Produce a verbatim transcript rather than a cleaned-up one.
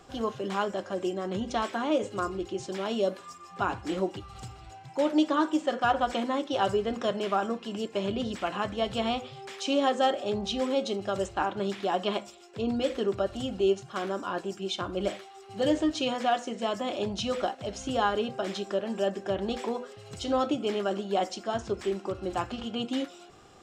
कि वो फिलहाल दखल देना नहीं चाहता है। इस मामले की सुनवाई अब बाद में होगी। कोर्ट ने कहा कि सरकार का कहना है कि आवेदन करने वालों के लिए पहले ही बढ़ा दिया गया है। छह हज़ार एनजीओ है जिनका विस्तार नहीं किया गया है। इनमें तिरुपति, देवस्थानम आदि भी शामिल है। दरअसल छह हज़ार से ज्यादा एनजीओ का एफ सी आर ए पंजीकरण रद्द करने को चुनौती देने वाली याचिका सुप्रीम कोर्ट में दाखिल की गई थी।